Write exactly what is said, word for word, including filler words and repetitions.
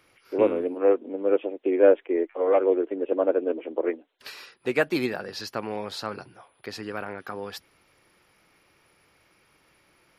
y bueno, y de numerosas actividades que a lo largo del fin de semana tendremos en Porriño. ¿De qué actividades estamos hablando que se llevarán a cabo este?